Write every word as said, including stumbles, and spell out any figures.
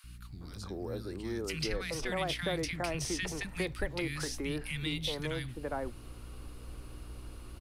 Cool, is it really, really good? Until I started trying to consistently produce the image that I